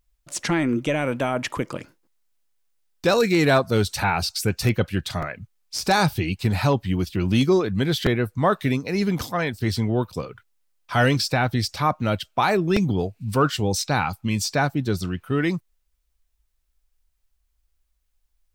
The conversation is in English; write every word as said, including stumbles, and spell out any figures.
Let's try and get out of Dodge quickly. Delegate out those tasks that take up your time. Staffy can help you with your legal, administrative, marketing, and even client-facing workload. Hiring Staffy's top-notch bilingual virtual staff means Staffy does the recruiting,